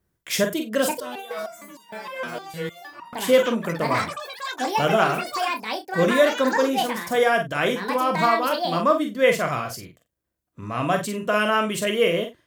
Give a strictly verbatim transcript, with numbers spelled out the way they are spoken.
क्षतिग्रस्तायाः आक्षेपं कृतवान् तदा कोरियर् कम्पनी संस्थया दायित्वाभावात् मम विद्वेषः आसीत्। मम चिन्तानां विषये